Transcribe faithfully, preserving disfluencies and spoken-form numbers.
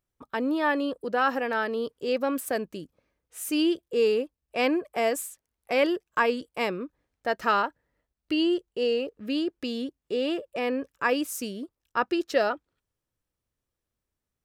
अन्यानि उदाहरणानि एवं सन्ति सी.ए.एन्.एस्., एल्.ऐ.एम्. तथा पी.ए.वी.पी., ए.एन्.ऐ.सी. अपि च